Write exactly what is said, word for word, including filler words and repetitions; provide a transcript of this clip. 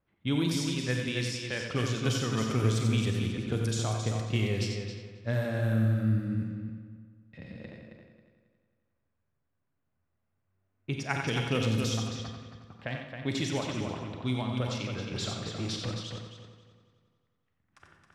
you will see that this uh, closes the server closes immediately because the socket is um, uh, it's actually closing the socket, okay? Which is what we want. We want to achieve that the socket is closed.